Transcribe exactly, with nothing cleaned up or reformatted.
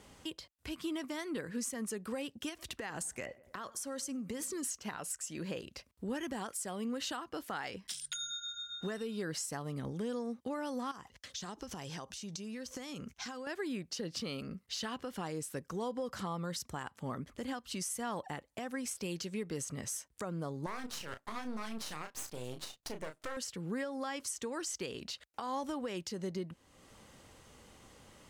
Picking a vendor who sends a great gift basket. Outsourcing business tasks you hate. What about selling with Shopify? Whether you're selling a little or a lot, Shopify helps you do your thing, however you cha-ching. Shopify is the global commerce platform that helps you sell at every stage of your business. From the launch your online shop stage to the first real-life store stage, all the way to the... Did-